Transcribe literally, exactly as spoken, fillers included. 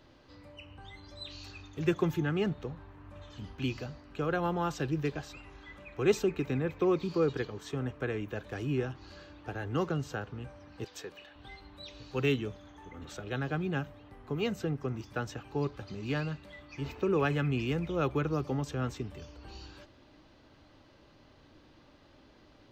El desconfinamiento implica que ahora vamos a salir de casa. Por eso hay que tener todo tipo de precauciones para evitar caídas, para no cansarme, etcétera. Por ello, cuando salgan a caminar, comiencen con distancias cortas, medianas, y esto lo vayan midiendo de acuerdo a cómo se van sintiendo.